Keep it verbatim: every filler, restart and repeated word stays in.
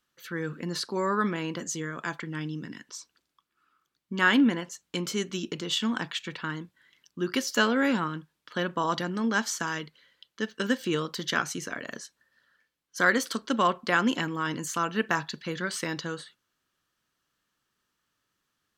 through, and the score remained at zero after ninety minutes. Nine minutes into the additional extra time, Lucas De La Real played a ball down the left side of the field to Gyasi Zardes. Zardes took the ball down the end line and slotted it back to Pedro Santos,